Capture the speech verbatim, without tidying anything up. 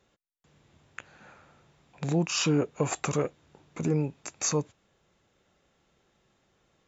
лучшие авторы принцесса